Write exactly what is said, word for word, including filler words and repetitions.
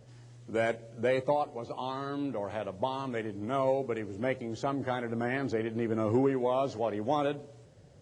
that they thought was armed or had a bomb. They didn't know, but he was making some kind of demands. They didn't even know who he was, what he wanted.